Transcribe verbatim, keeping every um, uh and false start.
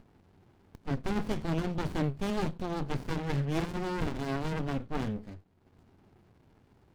El puente con ambos sentidos tuvo que ser desviado alrededor del puente.